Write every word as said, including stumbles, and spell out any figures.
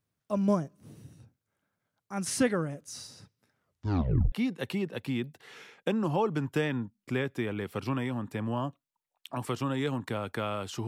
a month on cigarettes. أكيد أكيد أكيد إنه هول بنتين ثلاثة يلي فرجونا إياهم تيموا أو فرجونا إياهم ك كشهود